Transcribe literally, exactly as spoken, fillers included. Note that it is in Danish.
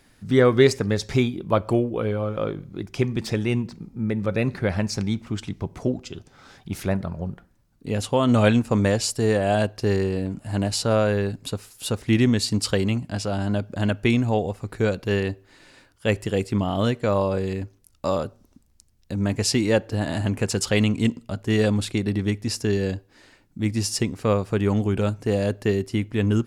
Vi har jo vidst, at Mads P. var god og et kæmpe talent, men hvordan kører han så lige pludselig på podiet i Flandern rundt? Jeg tror, at nøglen for Mads, det er, at øh, han er så, øh, så, så flittig med sin træning. Altså, han er, han er benhård og får kørt øh, rigtig, rigtig meget, ikke? Og, øh, og man kan se, at han kan tage træning ind, og det er måske det de vigtigste, øh, vigtigste ting for, for de unge ryttere. Det er, at øh, de ikke bliver ned,